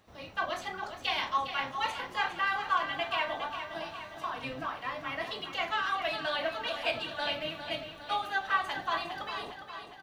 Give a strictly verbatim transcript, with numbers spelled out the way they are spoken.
เฮ้ยแต่ว่าฉันบอกว่าแกเอาไปเพราะว่าฉันจำได้ว่าตอนนั้นแกบอกว่าแกเฮ้ยขอยืมหน่อยได้ไหมแล้วทีนี้แกก็เอาไปเลยแล้วก็ไม่เห็นอีกเลยในตู้เสื้อผ้าฉันตอนนี้มันก็ไม่อยู่